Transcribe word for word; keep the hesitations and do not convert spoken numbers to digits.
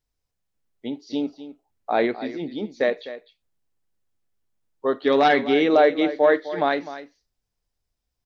vinte e cinco. Aí eu fiz em vinte e sete. Porque eu larguei, larguei forte demais.